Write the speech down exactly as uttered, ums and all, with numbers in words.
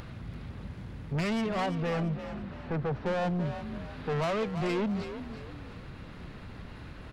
Many of them who performed heroic deeds